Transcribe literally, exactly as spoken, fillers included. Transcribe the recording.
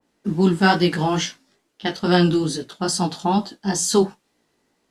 Boulevard des Granges, quatre-vingt-douze, trois cent trente à Sceaux